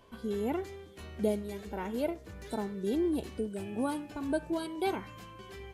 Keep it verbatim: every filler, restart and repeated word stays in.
Akhir. Dan yang terakhir, trombin yaitu gangguan pembekuan darah.